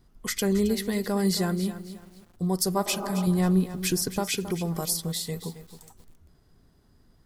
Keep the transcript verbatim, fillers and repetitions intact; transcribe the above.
Uszczelniliśmy je gałęziami, umocowawszy kamieniami i przysypawszy grubą warstwą śniegu.